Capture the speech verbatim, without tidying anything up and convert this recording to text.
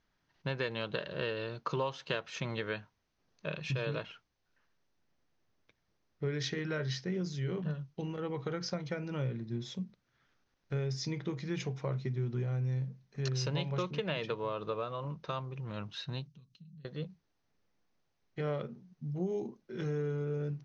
Ne deniyordu? Ee, closed caption gibi e, Hı hı. şeyler. Böyle şeyler işte yazıyor. Evet. Onlara bakarak sen kendin hayal ediyorsun. Ee, Sneak Donkey'de çok fark ediyordu yani, e, Sneak bambaşka bir Doki film neydi bu çekiyor. arada? Ben onu tam bilmiyorum. Sneak Doki dediğim. Ya bu